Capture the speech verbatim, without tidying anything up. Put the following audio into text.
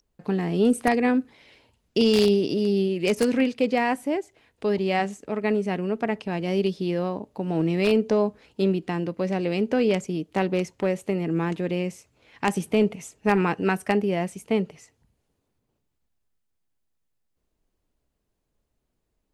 con la de Instagram. Y, y esos reels que ya haces, podrías organizar uno para que vaya dirigido como a un evento, invitando pues al evento y así tal vez puedes tener mayores asistentes, o sea, más, más cantidad de asistentes.